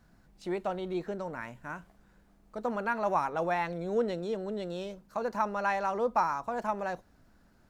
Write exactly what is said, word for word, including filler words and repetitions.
ชีวิตตอนนี้ดีขึ้นตรงไหนฮะก็ต้องมานั่งระหวาดระแวงอย่างงู้นอย่างนี้อย่างงู้นอย่างนี้เขาจะทำอะไรเราหรือเปล่าเขาจะทำอะไร